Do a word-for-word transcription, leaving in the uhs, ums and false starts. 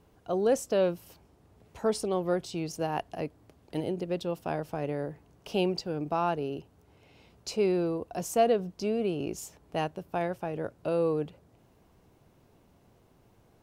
A list of personal virtues that a, an individual firefighter came to embody, to a set of duties that the firefighter owed